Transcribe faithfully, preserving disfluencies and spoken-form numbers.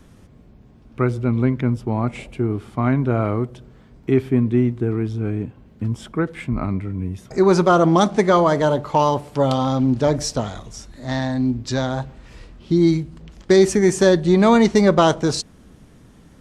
President Lincoln's watch to find out if indeed there is a inscription underneath. It was about a month ago I got a call from Doug Stiles, and uh, he basically said, do you know anything about this